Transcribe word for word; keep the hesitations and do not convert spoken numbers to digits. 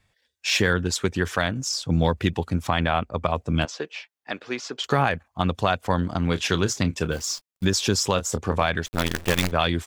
Share this with your friends so more people can find out about the message. And please subscribe on the platform on which you're listening to this. This just lets the providers know you're getting value